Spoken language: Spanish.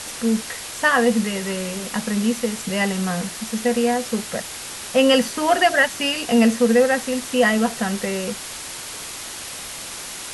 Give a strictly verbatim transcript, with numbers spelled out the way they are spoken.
¿sabes? De, de aprendices de alemán. Eso sería súper. En el sur de Brasil, en el sur de Brasil sí hay bastante